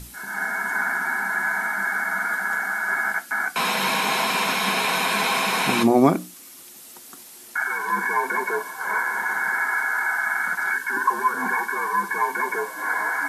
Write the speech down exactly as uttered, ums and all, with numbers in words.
One moment.